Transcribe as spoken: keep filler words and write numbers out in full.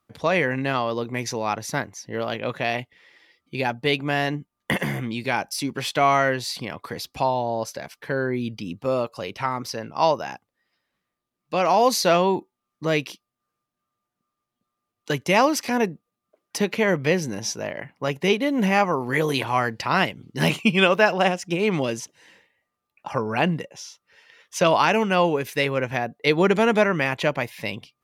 player, no, it look makes a lot of sense. You're like, okay, you got big men, you got superstars, you know, Chris Paul, Steph Curry, D Book, Klay Thompson, all that. But also, like, like Dallas kind of took care of business there. Like, they didn't have a really hard time. Like, you know, that last game was horrendous. So I don't know if they would have had, it would have been a better matchup, I think.